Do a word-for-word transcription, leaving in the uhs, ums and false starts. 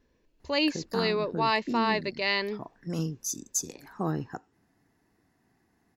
Please Blue at Y five again. 學尾字節開合